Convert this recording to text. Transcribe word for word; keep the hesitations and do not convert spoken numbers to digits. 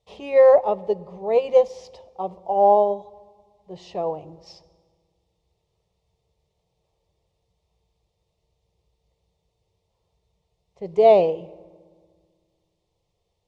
hear of the greatest of all the showings. Today,